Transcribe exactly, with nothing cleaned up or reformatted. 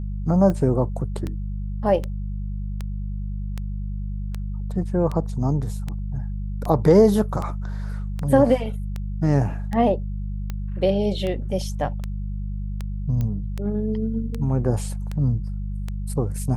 ななじゅうが古希。はい。はちじゅうはちなんでしょうね。あ、ベージュか。もういいそうです。ええ、はい。ベージュでした。うん。うーん。思い出した。うん。そうですね。